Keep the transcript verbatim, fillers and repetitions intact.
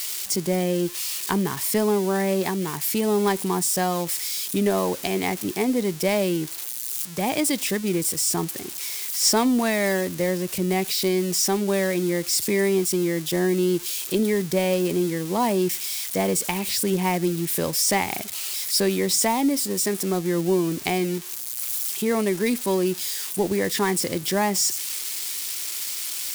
today. I'm not feeling right. I'm not feeling like myself, you know, and at the end of the day, that is attributed to something. Somewhere there's a connection, somewhere in your experience, in your journey, in your day, and in your life that is actually having you feel sad. So your sadness is a symptom of your wound. And here on the Grief Bully, what we are trying to address